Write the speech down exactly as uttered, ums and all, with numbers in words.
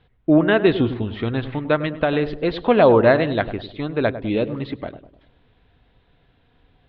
Una de sus funciones fundamentales es colaborar en la gestión de la actividad municipal.